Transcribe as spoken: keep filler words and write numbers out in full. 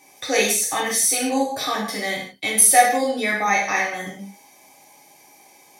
place on a single continent and several nearby islands.